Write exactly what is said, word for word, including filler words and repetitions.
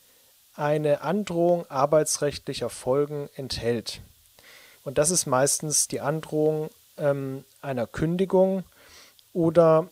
eine Androhung arbeitsrechtlicher Folgen enthält. Und das ist meistens die Androhung ähm, einer Kündigung oder